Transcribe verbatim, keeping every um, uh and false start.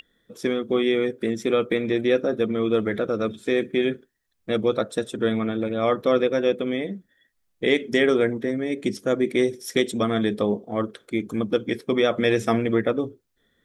तब से मेरे को ये पेंसिल और पेन दे दिया था जब मैं उधर बैठा था, तब से फिर मैं बहुत अच्छे अच्छे ड्राइंग बनाने लगा। और तो और देखा जाए तो मैं एक डेढ़ घंटे में किसका भी के स्केच बना लेता हूँ। और तो कि, मतलब किसको भी आप मेरे सामने बैठा दो,